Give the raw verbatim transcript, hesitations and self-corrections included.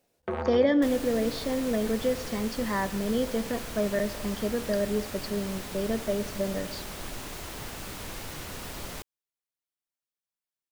Data manipulation languages tend to have many different flavors and capabilities between database vendors.